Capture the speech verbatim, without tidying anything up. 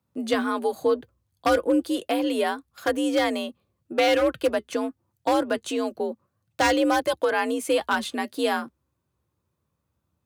جہاں وہ خود اور ان کی اہلیہ خدیجہ نے بیروٹ کے بچوں اور بچیوں کو تعلیمات قرآنی سے آشنا کیا۔